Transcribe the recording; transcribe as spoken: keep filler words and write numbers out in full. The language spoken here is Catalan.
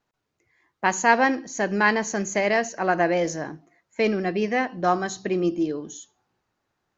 Passaven setmanes senceres a la Devesa, fent una vida d'homes primitius.